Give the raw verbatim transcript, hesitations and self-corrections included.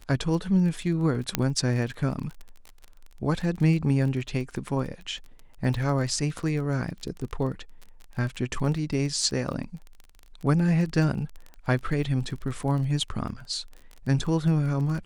I told him in a few words whence I had come, what had made me undertake the voyage, and how I safely arrived at the port after twenty days' sailing. When I had done, I prayed him to perform his promise, and told him how much